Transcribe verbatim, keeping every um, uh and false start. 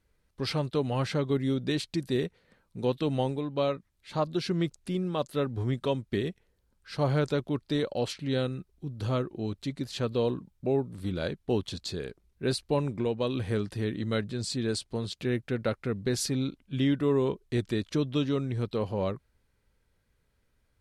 প্রশান্ত মহাসাগরীয় দেশটিতে গত মঙ্গলবার সাত দশমিক তিন মাত্রার ভূমিকম্পে সহায়তা করতে অস্ট্রেলিয়ান উদ্ধার ও চিকিৎসা দল পোর্ট ভিলায় পৌঁছেছে। রেসপন্ড গ্লোবাল হেলথের emergency response director doctor basil লিউডোরো এতে চোদ্দ জন নিহত হওয়ার